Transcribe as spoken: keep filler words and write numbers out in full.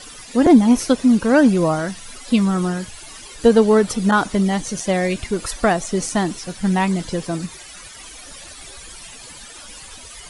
"What a nice-looking girl you are," he murmured, though the words had not been necessary to express his sense of her magnetism.